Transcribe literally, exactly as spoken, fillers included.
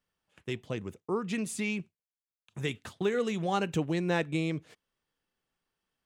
They played with urgency. They clearly wanted to win that game.